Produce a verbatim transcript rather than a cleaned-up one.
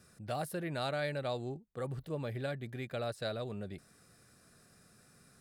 దాసరి నారాయణరావు ప్రభుత్వ మహిళా డిగ్రీ కళాశాల ఉన్నది.